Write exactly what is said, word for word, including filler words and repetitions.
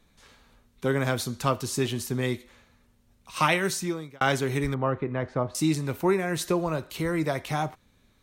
They're going to have some tough decisions to make. Higher ceiling guys are hitting the market next offseason. The 49ers still want to carry that cap